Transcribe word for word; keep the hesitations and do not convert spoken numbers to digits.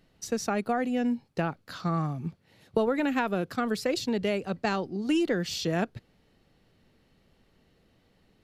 S S I Guardian dot com. Well, we're going to have a conversation today about leadership.